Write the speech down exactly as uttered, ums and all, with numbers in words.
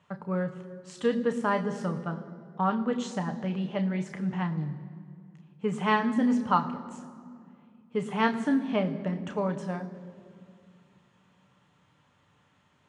Warkworth stood beside the sofa, on which sat Lady Henry's companion, his hands in his pockets, his handsome head bent towards her.